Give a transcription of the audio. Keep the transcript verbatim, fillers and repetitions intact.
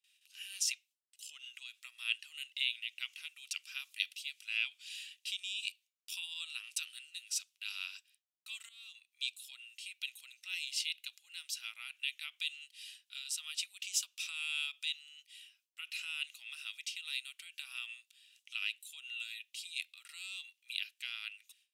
ห้าสิบคนโดยประมาณเท่านั้นเองนะครับถ้าดูจากภาพเปรียบเทียบแล้วทีนี้พอหลังจากนั้นหนึ่งสัปดาห์ก็เริ่มมีคนที่เป็นคนใกล้ชิดกับผู้นำสหรัฐนะครับเป็นสมาชิกวุฒิสภาเป็นประธานของมหาวิทยาลัยนอตเทอร์ดามหลายคนเลยที่เริ่มมีอาการ